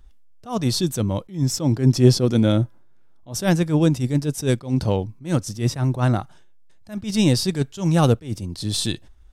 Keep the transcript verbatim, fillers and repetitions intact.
到底是怎么运送跟接收的呢？哦，虽然这个问题跟这次的公投没有直接相关啦，但毕竟也是个重要的背景知识。